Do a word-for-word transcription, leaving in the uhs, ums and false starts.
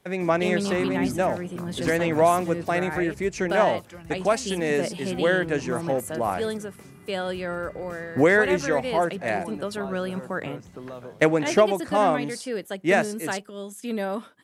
Having money or savings? No. Is there anything wrong with planning for your future? No. The question is, is where does your hope lie? Feelings of failure or where is your heart at? I think those are really important. And when trouble comes, it's a good reminder too. It's like the moon cycles, you know.